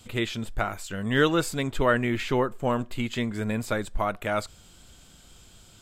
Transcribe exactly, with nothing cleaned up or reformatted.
Communications Pastor, and you're listening to our new short-form teachings and insights podcast.